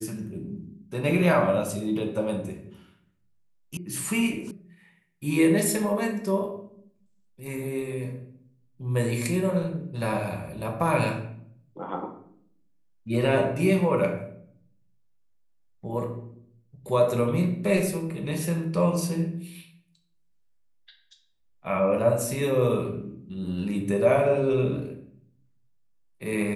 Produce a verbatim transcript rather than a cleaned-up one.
se te, te negreaban así directamente. Y fui, y en ese momento eh, me dijeron la, la paga, Ajá. y era diez horas por cuatro mil pesos, que en ese entonces habrán sido literal